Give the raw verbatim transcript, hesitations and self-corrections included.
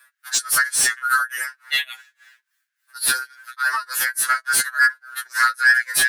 This was like a super idea. Yeah. I'm on the fence about this card. Not that I can do.